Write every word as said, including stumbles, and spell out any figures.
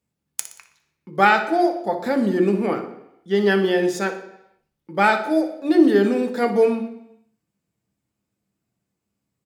Baako koka mienu ho a yenya miensa. Baako ne mienu nka bom.